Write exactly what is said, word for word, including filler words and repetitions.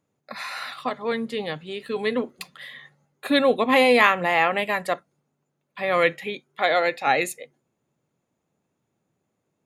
ขอโทษจริง ๆ อะพี่ คือไม่หนุ คือหนูก็พยายามแล้วในการจะ priority prioritize เอ